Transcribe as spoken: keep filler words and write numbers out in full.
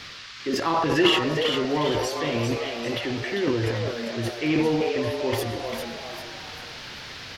His opposition to the war with Spain and to imperialism was able and forcible.